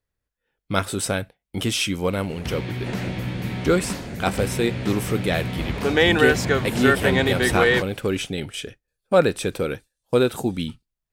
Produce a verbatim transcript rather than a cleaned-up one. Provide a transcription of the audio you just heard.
مخصوصاً اینکه شیوانم اونجا بوده. جویس قفسه ظروف رو گردگیری می‌کنه. اگه یکم هم سرخانه طوریش نمیشه. حالت چطوره؟ خودت خوبی؟